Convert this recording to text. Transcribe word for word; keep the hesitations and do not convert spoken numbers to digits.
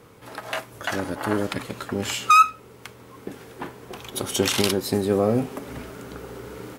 Klawiatura tak jak mysz, co wcześniej recenzjowałem.